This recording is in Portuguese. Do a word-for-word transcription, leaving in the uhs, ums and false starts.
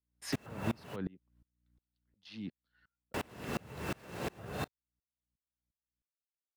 se um risco ali de